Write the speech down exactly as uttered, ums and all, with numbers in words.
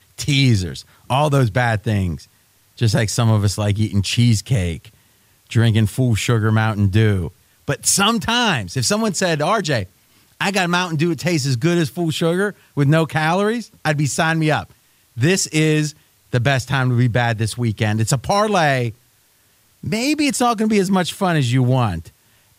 teasers, all those bad things. Just like some of us like eating cheesecake, drinking full sugar Mountain Dew. But sometimes if someone said, R J, I got a Mountain Dew that tastes as good as full sugar with no calories, I'd be sign me up. This is the best time to be bad this weekend. It's a parlay. Maybe it's not going to be as much fun as you want.